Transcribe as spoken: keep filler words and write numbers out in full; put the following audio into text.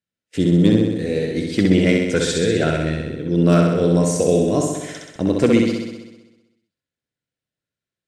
Filmin e, iki mihenk taşı, yani bunlar olmazsa olmaz. Ama tabii ki